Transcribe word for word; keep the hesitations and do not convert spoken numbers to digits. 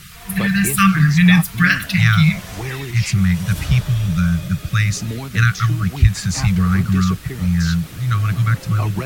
But it is something, and it's breathtaking. It's amazing. The people, the, the place, and I, I want my kids to see where I grew up, and, you know, when I go back to my old